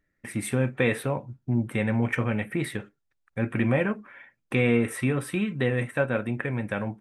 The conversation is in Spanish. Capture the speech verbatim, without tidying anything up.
ejercicio de peso mm, tiene muchos beneficios. El primero, que sí o sí debes tratar de incrementar un